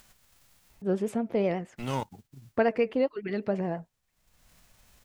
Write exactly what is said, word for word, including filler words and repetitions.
Dos están feas. No, ¿Para qué quiere volver al pasado?